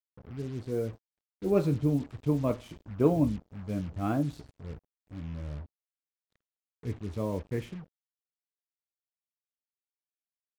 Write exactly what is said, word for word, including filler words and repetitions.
there was a there wasn't too too much doing them times, but, and uh, it was all fishing.